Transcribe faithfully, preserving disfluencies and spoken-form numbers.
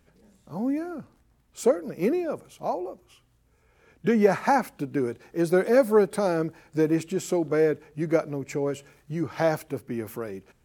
Oh, yeah. Certainly. Any of us. All of us. Do you have to do it? Is there ever a time that it's just so bad you got no choice? You have to be afraid.